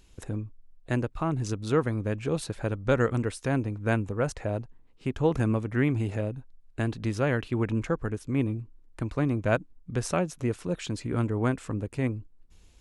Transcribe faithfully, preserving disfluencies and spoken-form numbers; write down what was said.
with him. And upon his observing that Joseph had a better understanding than the rest had, he told him of a dream he had, and desired he would interpret its meaning, complaining that, besides the afflictions he underwent from the king,